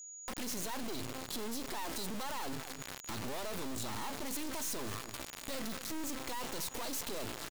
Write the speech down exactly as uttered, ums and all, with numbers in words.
precisar de quinze cartas do baralho. Agora vamos à apresentação. Pegue quinze cartas quaisquer